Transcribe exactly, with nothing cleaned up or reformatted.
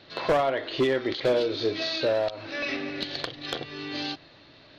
product here because it's uh,